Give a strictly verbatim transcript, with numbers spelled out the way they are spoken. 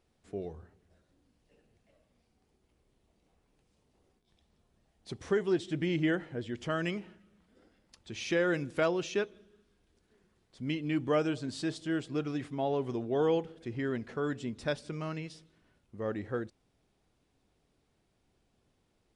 for. It's a privilege to be here as you're turning, to share in fellowship, to meet new brothers and sisters literally from all over the world, to hear encouraging testimonies. We've already heard